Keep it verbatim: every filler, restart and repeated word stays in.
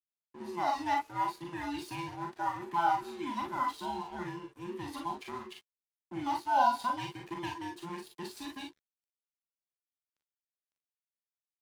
Not manifesting in the same work of God's in our soul or in invisible church. We must also make a commitment to a specific